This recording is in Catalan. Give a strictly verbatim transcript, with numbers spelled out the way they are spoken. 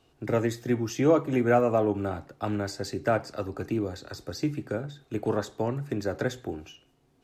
Redistribució equilibrada d'alumnat amb necessitats educatives específiques li correspon fins a tres punts.